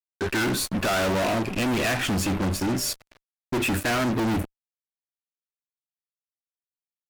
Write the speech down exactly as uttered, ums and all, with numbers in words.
characters, dialogue, and the action sequences, which you found believable.